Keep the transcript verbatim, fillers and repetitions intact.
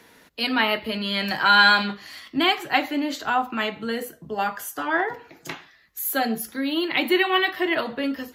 in my opinion. Um, next, I finished off my Bliss Block Star sunscreen. I didn't want to cut it open because